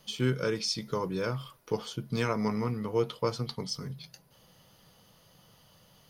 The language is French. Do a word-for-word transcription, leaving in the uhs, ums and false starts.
Monsieur Alexis Corbière, pour soutenir l'amendement numéro trois cent trente-cinq.